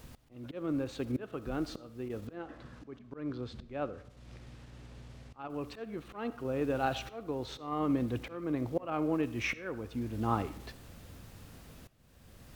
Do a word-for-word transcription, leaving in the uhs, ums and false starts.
and given the significance of the event which brings us together. I will tell you frankly that I struggled some in determining what I wanted to share with you tonight.